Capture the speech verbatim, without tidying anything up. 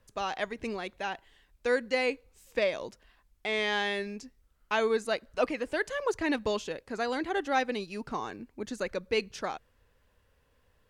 spot, everything like that. Third day, failed. And I was like, okay, the third time was kind of bullshit because I learned how to drive in a Yukon, which is like a big truck.